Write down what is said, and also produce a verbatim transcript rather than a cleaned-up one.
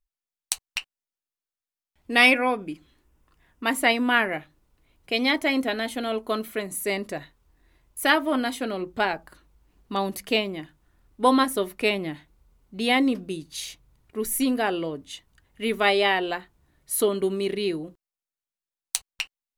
Nairobi, Masai Mara, Kenyatta International Conference Center, Tsavo National Park, Mount Kenya, Bomas of Kenya, Diani Beach, Rusinga Lodge, River Yala, Sondu Miriu.